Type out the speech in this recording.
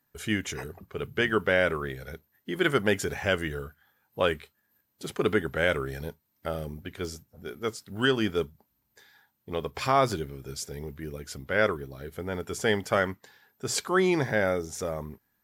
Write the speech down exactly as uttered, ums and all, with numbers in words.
the future, put a bigger battery in it, even if it makes it heavier, like just put a bigger battery in it. Um, because th- that's really the, you know, the positive of this thing would be like some battery life. And then at the same time, the screen has, um,